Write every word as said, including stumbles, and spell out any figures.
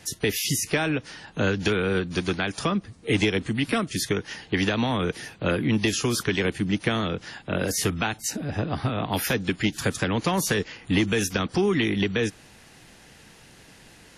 l'aspect fiscal euh, de, de Donald Trump et des républicains, puisque évidemment euh, une des choses que les républicains euh, se battent euh, en fait depuis très très longtemps, c'est les baisses d'impôts, les, les baisses